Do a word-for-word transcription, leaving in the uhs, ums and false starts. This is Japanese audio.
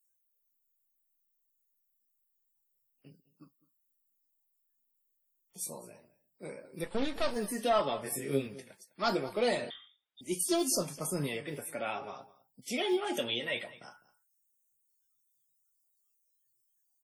そうね。うん。で、コミュニカードについては、まあ別にうんって感じ。まあでもこれ、一次オーディション突破するには役に立つから、まあ、一概に言われても言えないからな。